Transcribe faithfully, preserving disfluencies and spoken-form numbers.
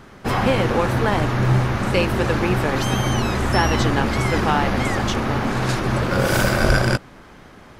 hid or fled, save for the Reavers, savage enough to survive in such a world.